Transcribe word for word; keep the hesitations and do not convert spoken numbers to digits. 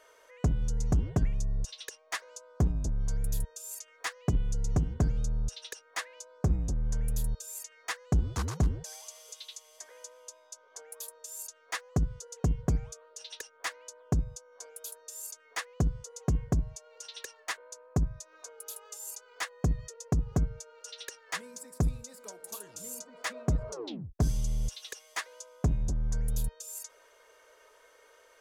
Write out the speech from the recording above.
sixteen, let's go crazy.